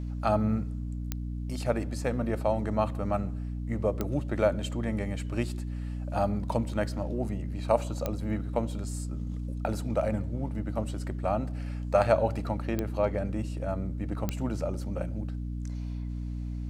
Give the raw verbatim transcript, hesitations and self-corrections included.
Ähm, ich hatte bisher immer die Erfahrung gemacht, wenn man über berufsbegleitende Studiengänge spricht, ähm, kommt zunächst mal, oh, wie, wie schaffst du das alles, wie bekommst du das alles unter einen Hut, wie bekommst du das geplant? Daher auch die konkrete Frage an dich, ähm, wie bekommst du das alles unter einen Hut?